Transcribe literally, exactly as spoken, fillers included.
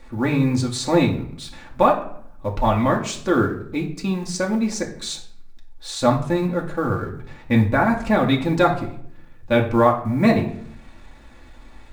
reigns of slayings. But upon March third, eighteen seventy-six, something occurred in Bath County, Kentucky, that brought many